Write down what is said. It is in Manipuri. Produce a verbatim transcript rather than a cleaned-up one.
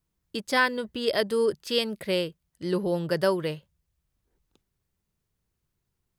ꯏꯆꯥꯅꯨꯄꯤ ꯑꯗꯨ ꯆꯦꯟꯈ꯭ꯔꯦ, ꯂꯨꯍꯣꯡꯒꯗꯧꯔꯦ꯫